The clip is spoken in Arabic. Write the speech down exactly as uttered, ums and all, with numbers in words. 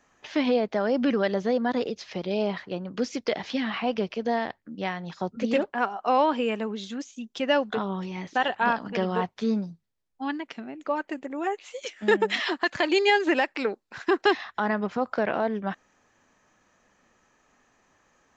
فهي توابل ولا زي مرقة فراخ يعني، بصي بتبقى فيها حاجة كده يعني خطيرة. بتبقى اه هي لو جوسي كده اه يا وبتفرقع سلام، في البق. جوعتيني. وانا كمان جوعت دلوقتي. امم. هتخليني انزل اكله. انا بفكر اه